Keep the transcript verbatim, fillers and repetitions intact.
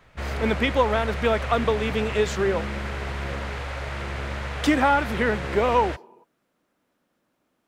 And the people around us be like unbelieving Israel. Get out of here and go.